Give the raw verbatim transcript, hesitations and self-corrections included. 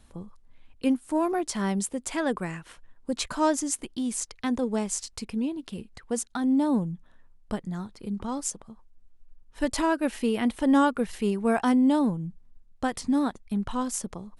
In former times the telegraph, which causes the East and the West to communicate, was unknown, but not impossible. Photography and phonography were unknown, but not impossible.